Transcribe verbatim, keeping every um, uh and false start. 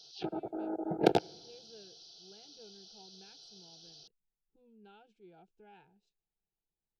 There's a landowner called Maximov in it, whom Nozdryov thrashed.